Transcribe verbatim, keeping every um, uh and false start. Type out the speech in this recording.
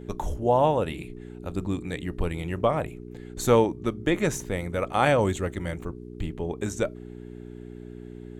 the quality of the gluten that you're putting in your body. So the biggest thing that I always recommend for people is that